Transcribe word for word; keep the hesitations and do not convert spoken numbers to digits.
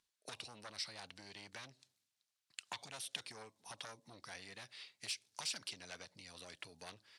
otthon van a saját bőrében, akkor az tök jól hat a munkahelyére, és azt sem kéne levetnie az ajtóban,